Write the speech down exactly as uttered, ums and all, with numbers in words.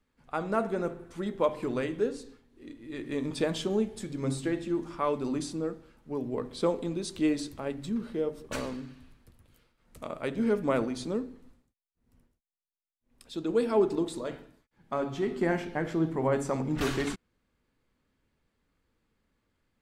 I'm not going to pre-populate this intentionally to demonstrate you how the listener will work. So in this case, I do have um, uh, I do have my listener. So the way how it looks like, uh, Jcache actually provides some interface.